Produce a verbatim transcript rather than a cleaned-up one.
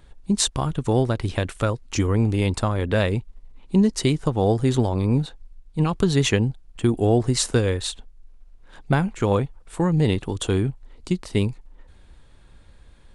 in spite of all that he had felt during the entire day, in the teeth of all his longings, in opposition to all his thirst. Mountjoy, for a minute or two, did think